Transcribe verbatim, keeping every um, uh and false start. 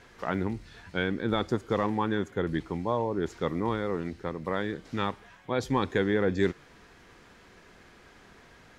عنهم. إذا تذكر ألمانيا يذكر بيكنباور، يذكر نوير، ويذكر برايتنر، وأسماء كبيرة جدا.